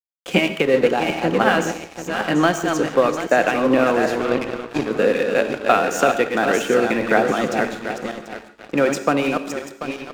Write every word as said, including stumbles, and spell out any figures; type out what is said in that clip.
can't get into that unless unless it's a book that I know is really, you know, the uh, subject matter is really going to grab my attention. You know, it's funny.